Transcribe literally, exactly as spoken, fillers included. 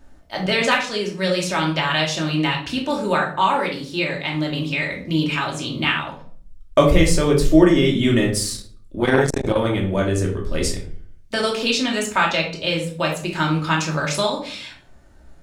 There's actually really strong data showing that people who are already here and living here need housing now. Okay, so it's forty-eight units. Where is it going and what is it replacing? The location of this project is what's become controversial.